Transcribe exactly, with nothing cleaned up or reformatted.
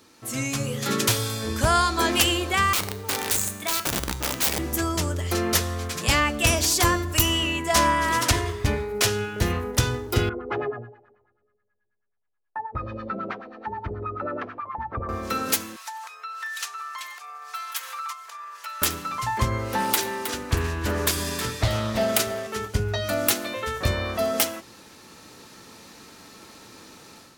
Tu como vida estranha tudo e a queixa vida.